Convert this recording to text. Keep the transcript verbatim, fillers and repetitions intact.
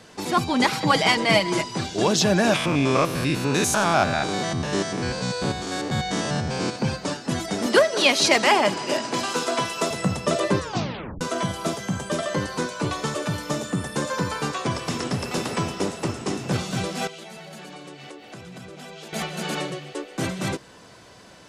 ساق نحو الآمال وجناح يردد السعادة. دنيا الشباب.